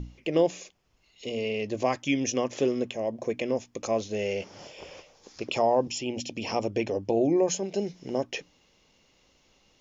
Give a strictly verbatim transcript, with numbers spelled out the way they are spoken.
enough. Uh, the vacuum's not filling the carb quick enough because the the carb seems to be have a bigger bowl or something. Not